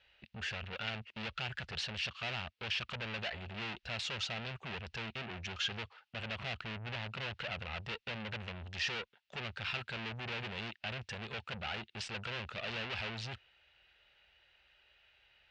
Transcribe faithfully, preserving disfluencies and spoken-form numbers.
mushaar la'aan iyo qaar ka tirsan shaqaalaha oo shaqada laga cayiriyay taasoo saameyn ku yeelatay in uu joogsado dhaqdhaqaaqii gudaha garoonka Aadan Cadde ee magaalada Muqdisho kulanka halka loogu raadinayay arintani oo ka dhacay isla garoonka ayaa waxa wasiir